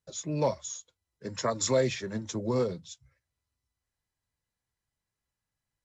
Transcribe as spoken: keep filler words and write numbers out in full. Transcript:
that's lost in translation into words.